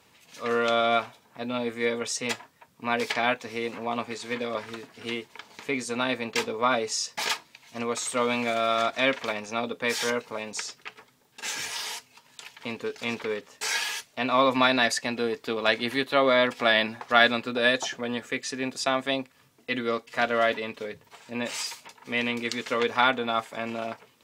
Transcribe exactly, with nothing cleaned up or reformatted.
Or uh, I don't know if you ever seen Mario Kart. He, in one of his videos, he, he fixed the knife into the vise and was throwing uh, airplanes, now the paper airplanes, into into it. And all of my knives can do it too. Like if you throw an airplane right onto the edge, when you fix it into something, it will cut right into it. And it's meaning if you throw it hard enough and uh,